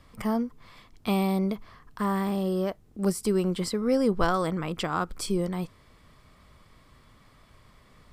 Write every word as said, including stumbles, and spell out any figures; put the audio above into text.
income, and I was doing just really well in my job too, and I